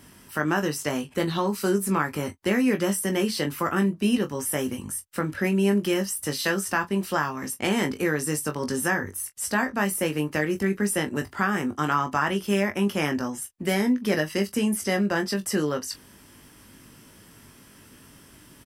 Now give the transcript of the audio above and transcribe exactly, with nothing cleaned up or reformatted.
For Mother's Day, then Whole Foods Market. They're your destination for unbeatable savings. From premium gifts to show-stopping flowers and irresistible desserts. Start by saving thirty-three percent with Prime on all body care and candles. Then get a fifteen stem bunch of tulips